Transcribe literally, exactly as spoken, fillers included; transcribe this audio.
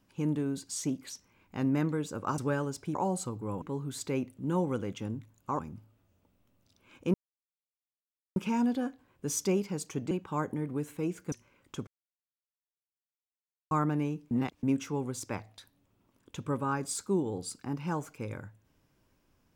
Hindus, Sikhs, and members of as well as people also grow. People who state no religion are growing. In Canada, the state has traditionally partnered with faith to harmony and mutual respect, to provide schools and health care,